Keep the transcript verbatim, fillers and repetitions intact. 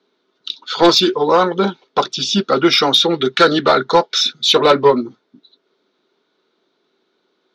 Francie Howerd participe à deux chansons de Cannibal Corpse sur l'album.